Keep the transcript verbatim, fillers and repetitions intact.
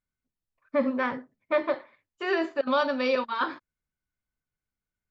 那就是什么都没有吗？